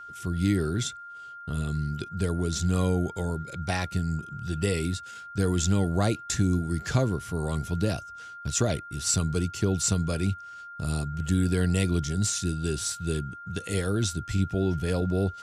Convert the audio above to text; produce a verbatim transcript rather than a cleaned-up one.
for years. Um, there was no, or back in the days, there was no right to recover for wrongful death. That's right. If somebody killed somebody uh, due to their negligence, this the the heirs, the people available